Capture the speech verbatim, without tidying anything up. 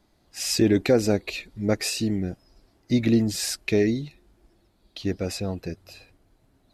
C'est le Kazakh Maksim Iglinskiy qui est passé en tête.